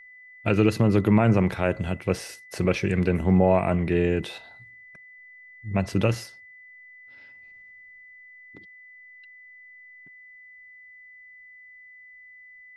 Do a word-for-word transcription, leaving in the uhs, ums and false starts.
Also, dass man so Gemeinsamkeiten hat, was zum Beispiel eben den Humor angeht. Meinst du das?